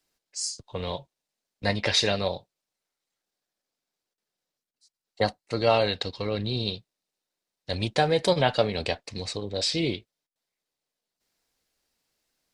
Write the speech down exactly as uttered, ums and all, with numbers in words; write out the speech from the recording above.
この何かしらのギャップがあるところに、見た目と中身のギャップもそうだし、